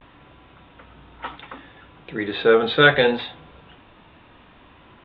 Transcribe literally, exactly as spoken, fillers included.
Three to seven seconds.